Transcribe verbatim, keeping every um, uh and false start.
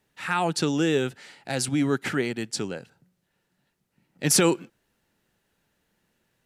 how to live as we were created to live. And so